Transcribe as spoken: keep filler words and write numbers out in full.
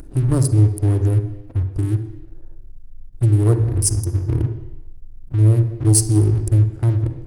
He was no forger or thief in the ordinary sense of the word, nor was he a return convict.